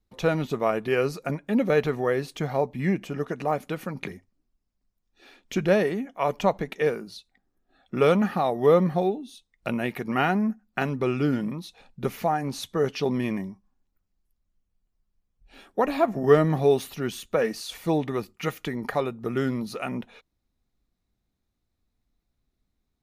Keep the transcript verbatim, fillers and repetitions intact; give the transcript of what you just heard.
alternative ideas and innovative ways to help you to look at life differently. Today, our topic is learn how wormholes, a naked man, and balloons define spiritual meaning. What have wormholes through space filled with drifting colored balloons and